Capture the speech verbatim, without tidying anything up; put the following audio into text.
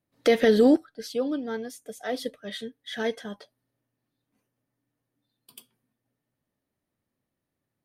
Der Versuch des jungen Mannes, das Eis zu brechen, scheitert.